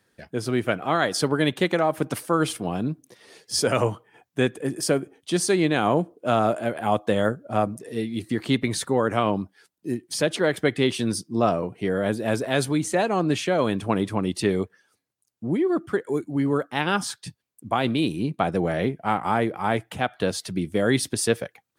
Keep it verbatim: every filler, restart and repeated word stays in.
Yeah. This will be fun. All right. So we're going to kick it off with the first one. So that, so just so you know, uh, out there, um, if you're keeping score at home, set your expectations low here. As, as, as we said on the show in twenty twenty-two, we were, pre- we were asked by me, by the way, I, I kept us to be very specific.